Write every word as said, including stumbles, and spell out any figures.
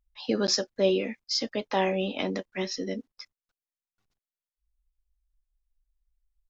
He was a player, secretary and a president.